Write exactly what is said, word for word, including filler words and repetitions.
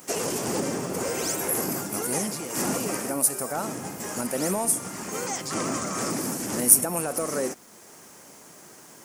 Ok. Tiramos esto acá. Mantenemos. Necesitamos la torre